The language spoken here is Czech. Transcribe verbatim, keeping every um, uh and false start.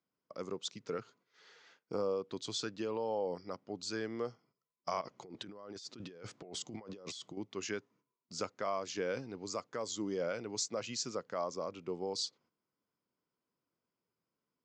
evropský trh. To, co se dělo na podzim a kontinuálně se to děje v Polsku, Maďarsku, to, že zakáže nebo zakazuje nebo snaží se zakázat dovoz